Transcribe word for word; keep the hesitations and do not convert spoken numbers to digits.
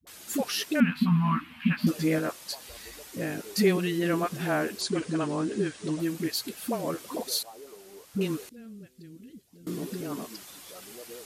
forskare som har presenterat eh, teorier om att det här skulle kunna vara en utomjordisk farkost. Inte en meteorit eller något annat.